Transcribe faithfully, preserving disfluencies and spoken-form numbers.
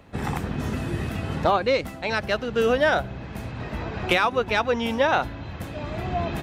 Rồi đi, anh Lạc kéo từ từ thôi nhá. Kéo vừa kéo vừa nhìn nhá.